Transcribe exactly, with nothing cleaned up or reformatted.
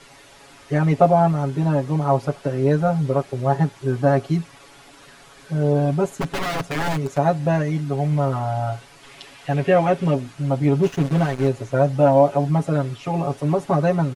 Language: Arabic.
يعني طبعا عندنا جمعة وسبت أجازة، ده رقم واحد ده أكيد. آه، بس طبعا ساعات ساعات بقى إيه اللي هم، يعني في أوقات ما, ما بيرضوش يدونا أجازة ساعات بقى، أو أو مثلا الشغل، أصل المصنع دايما